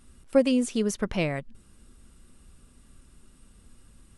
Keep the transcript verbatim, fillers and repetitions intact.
For these he was prepared.